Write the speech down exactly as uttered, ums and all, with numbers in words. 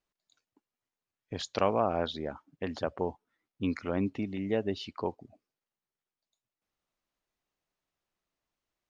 Es troba a Àsia: el Japó, incloent-hi l'illa de Shikoku.